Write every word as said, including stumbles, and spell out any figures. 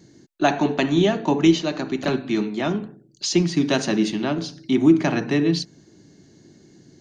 La companyia cobreix la capital Pyongyang, cinc ciutats addicionals i vuit carreteres.